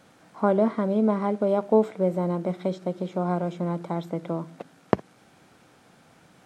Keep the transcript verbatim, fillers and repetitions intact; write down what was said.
حالا همه محل باید قفل بزنن به خشتک شوهراشون از ترس تو.